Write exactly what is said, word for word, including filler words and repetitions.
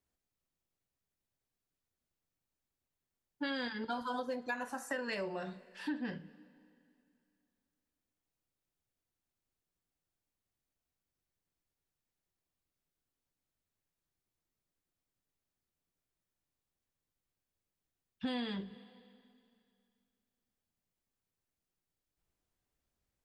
Hum, não vamos entrar nessa celeuma. Hum,